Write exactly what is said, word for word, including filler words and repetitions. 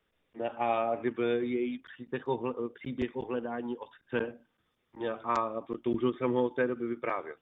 a kdyby její příběh, ohle, příběh o hledání otce a toužil jsem ho od té doby vyprávět.